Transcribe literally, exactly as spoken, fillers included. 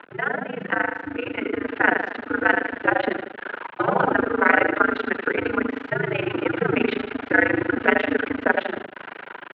None of these acts aided in defense to prevent conception. All of them provided punishment for anyone disseminating information concerning the prevention of conception.